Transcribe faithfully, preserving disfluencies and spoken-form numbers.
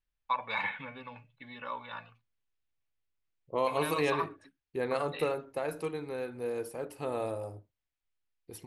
حرب يعني ما بينهم كبيرة أوي يعني. اه، لكن هي قصدك الصراحة يعني، يعني انت بتضايق. انت عايز تقول ان ان ساعتها